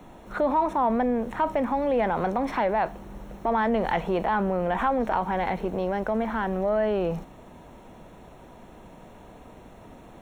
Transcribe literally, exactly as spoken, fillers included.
คือห้องซ้อมมันถ้าเป็นห้องเรียนอ่ะมันต้องใช้แบบประมาณหนึ่งอาทิตย์อ่ะมึงแล้วถ้ามึงจะเอาภายในอาทิตย์นี้มันก็ไม่ทันเว้ย